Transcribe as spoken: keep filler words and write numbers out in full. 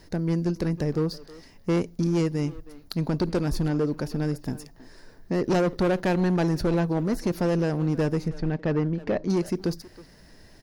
también del treinta y dos E I E D, Encuentro Internacional de Educación a Distancia. Eh, la doctora Carmen Valenzuela Gómez, jefa de la Unidad de Gestión Académica y Éxitos